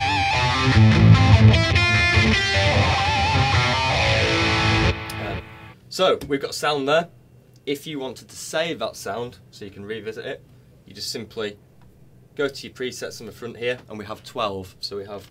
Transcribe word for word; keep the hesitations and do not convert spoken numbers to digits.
Um, so we've got sound there. If you wanted to save that sound so you can revisit it, you just simply go to your presets on the front here, and we have twelve. So we have